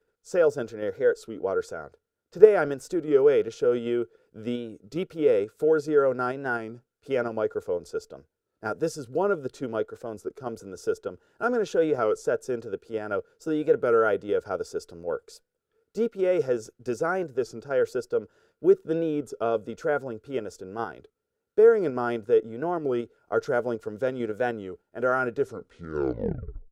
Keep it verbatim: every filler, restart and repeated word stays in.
sales engineer here at Sweetwater Sound. Today I'm in Studio A to show you the D P A four zero nine nine piano microphone system. Now this is one of the two microphones that comes in the system. I'm going to show you how it sets into the piano so that you get a better idea of how the system works. D P A has designed this entire system with the needs of the traveling pianist in mind, bearing in mind that you normally are traveling from venue to venue and are on a different piano.